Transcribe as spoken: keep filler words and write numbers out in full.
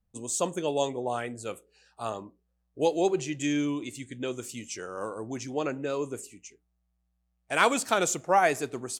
was something along the lines of, um, what, what would you do if you could know the future? Or, or would you want to know the future? And I was kind of surprised at the response